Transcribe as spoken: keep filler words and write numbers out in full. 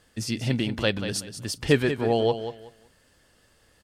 is him being played in this this pivot role.